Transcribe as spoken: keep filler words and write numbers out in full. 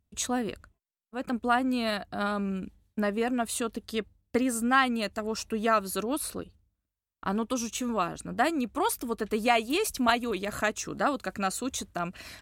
человек. В этом плане, эм, наверное, все-таки признание того, что я взрослый, оно тоже очень важно, да, не просто вот это «я есть, мое, я хочу», да, вот как нас учат там